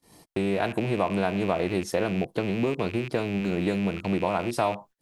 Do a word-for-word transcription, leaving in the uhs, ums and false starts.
Thì anh cũng hy vọng làm như vậy thì sẽ là một trong những bước mà khiến cho người dân mình không bị bỏ lại phía sau.